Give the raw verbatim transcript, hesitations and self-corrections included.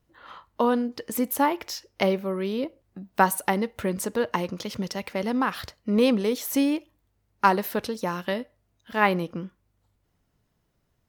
Und sie zeigt Avery, was eine Principal eigentlich mit der Quelle macht, nämlich sie alle Vierteljahre reinigen.